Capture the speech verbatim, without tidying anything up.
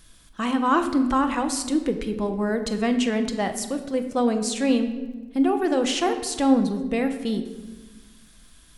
I have often thought how stupid people were to venture into that swiftly flowing stream and over those sharp stones with bare feet.